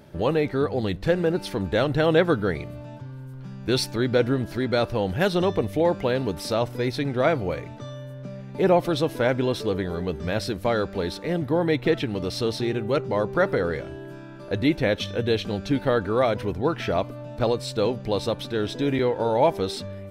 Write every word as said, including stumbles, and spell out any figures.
One acre, only ten minutes from downtown Evergreen. This three-bedroom, three-bath home has an open floor plan with south-facing driveway. It offers a fabulous living room with massive fireplace and gourmet kitchen with associated wet bar prep area. A detached additional two-car garage with workshop, pellet stove plus upstairs studio or office,